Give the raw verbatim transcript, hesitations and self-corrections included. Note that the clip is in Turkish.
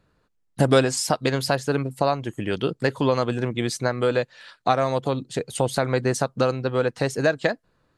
Ha böyle sa- benim saçlarım falan dökülüyordu. Ne kullanabilirim gibisinden böyle arama motor şey, sosyal medya hesaplarında böyle test ederken